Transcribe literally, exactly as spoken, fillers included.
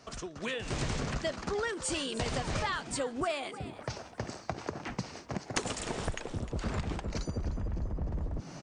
To win. The blue team is about to win.